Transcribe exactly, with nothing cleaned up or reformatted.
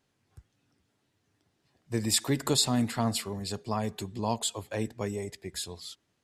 The discrete cosine transform is applied to blocks of eight by eight pixels.